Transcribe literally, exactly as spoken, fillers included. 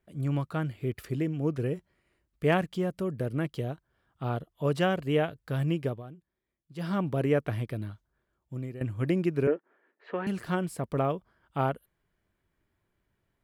ᱧᱩᱢᱟᱠᱟᱱ hit film ᱢᱩᱫᱽᱨᱮ ᱯᱭᱟᱨ ᱠᱤᱭᱟ ᱛᱳ ᱰᱚᱨᱱᱟ ᱠᱮᱭᱟ ᱟᱨ ᱚᱣᱡᱟᱨ ᱨᱮᱭᱟᱜ ᱠᱟᱹᱦᱱᱤ ᱜᱟᱵᱟᱱ, ᱡᱟᱦᱟᱸ ᱵᱟᱨᱭᱟ ᱛᱟᱦᱮᱸᱠᱟᱱᱟ ᱩᱱᱤ ᱨᱮᱱ ᱦᱩᱰᱤᱧ ᱜᱤᱫᱽᱨᱟᱹ ᱥᱳᱦᱮᱞ ᱠᱷᱟᱱ ᱥᱟᱯᱲᱟᱣ ᱟᱨ